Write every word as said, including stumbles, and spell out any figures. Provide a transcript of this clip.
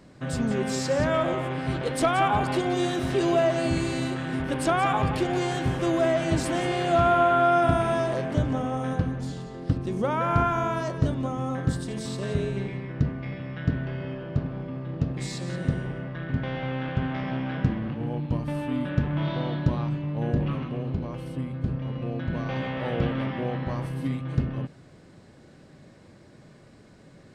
to itself. You're talking with your way, you're talking with the ways they ride the moms, they ride the moms to say, say. I'm on my feet, I'm on my own, I'm on my feet, I'm on my own, I'm on my feet.